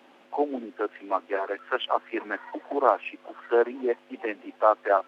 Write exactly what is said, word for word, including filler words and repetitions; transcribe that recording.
comunității maghiare să-și afirme cu curaj și cu tărie identitatea